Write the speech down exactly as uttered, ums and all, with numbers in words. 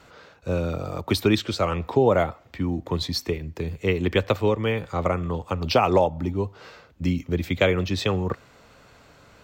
Uh, questo rischio sarà ancora più consistente e le piattaforme avranno, hanno già l'obbligo di verificare che non ci sia un